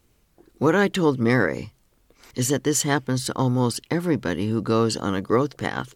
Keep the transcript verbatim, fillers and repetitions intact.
What I told Mary is that this happens to almost everybody who goes on a growth path